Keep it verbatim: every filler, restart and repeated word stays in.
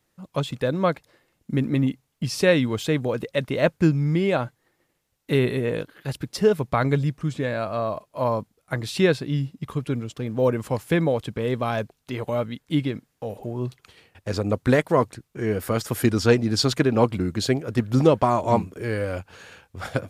også i Danmark, men, men især i U S A, hvor det, at det er blevet mere øh, respekteret for banker lige pludselig at, at engagere sig i, i kryptoindustrien, hvor det for fem år tilbage var, at det rører vi ikke overhovedet. Altså, når BlackRock øh, først får fedtet sig ind i det, så skal det nok lykkes, ikke? Og det vidner bare om, øh,